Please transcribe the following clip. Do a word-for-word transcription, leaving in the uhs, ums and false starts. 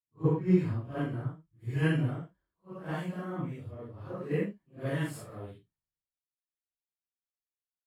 ᱜᱩᱯᱤ ᱦᱟᱢᱯᱟᱭᱱᱟ ᱵᱷᱤᱨᱟᱱᱱᱟ ᱠᱚ ᱛᱟᱦᱮᱸ ᱠᱟᱱᱟ ᱢᱤᱫ ᱦᱚᱲ ᱵᱷᱟᱨᱚᱛ ᱨᱮᱱ ᱜᱟᱭᱟᱱ ᱥᱟᱯᱲᱟᱣᱤᱡ।